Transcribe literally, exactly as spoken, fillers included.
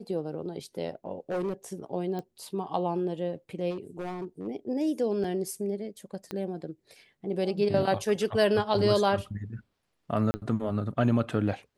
diyorlar ona işte o oynatın oynatma alanları, playground ne- neydi onların isimleri çok hatırlayamadım. Hani böyle Ee, geliyorlar ak- ak- çocuklarını aklıma alıyorlar. esnaf neydi? Anladım anladım. Animatörler.